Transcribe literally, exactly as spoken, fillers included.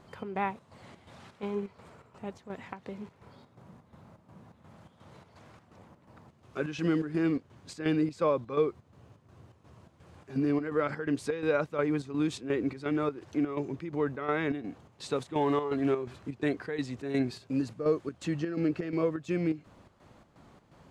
come back. And that's what happened. I just remember him saying that he saw a boat. And then whenever I heard him say that, I thought he was hallucinating, because I know that, you know, when people are dying and stuff's going on, you know, you think crazy things. And this boat with two gentlemen came over to me.